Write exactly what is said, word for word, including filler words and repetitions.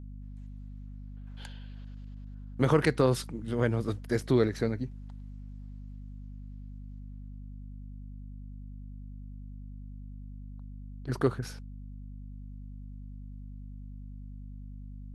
Mejor que todos. Bueno, es tu elección aquí. ¿Qué escoges?